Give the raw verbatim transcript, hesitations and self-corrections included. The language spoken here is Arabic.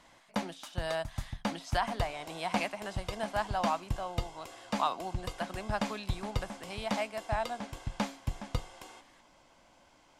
مش مش سهله، يعني هي حاجات احنا شايفينها سهله وعبيطه وبنستخدمها كل يوم، بس هي حاجه فعلا